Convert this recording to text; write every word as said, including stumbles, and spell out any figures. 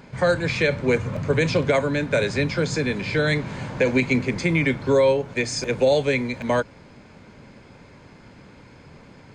Partnership with a provincial government that is interested in ensuring that we can continue to grow this evolving market.